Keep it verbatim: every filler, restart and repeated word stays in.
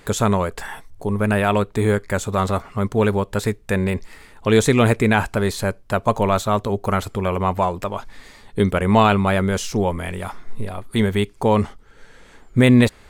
kun sanoit, kun Venäjä aloitti hyökkäyssotansa noin puoli vuotta sitten, niin oli jo silloin heti nähtävissä, että pakolaisaalto Ukrainassa tulee olemaan valtava ympäri maailmaa ja myös Suomeen. Ja, ja viime viikkoon mennessä